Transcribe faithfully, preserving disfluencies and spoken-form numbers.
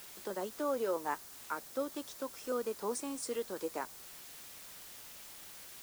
と大統領が圧倒的得票で当選すると出た。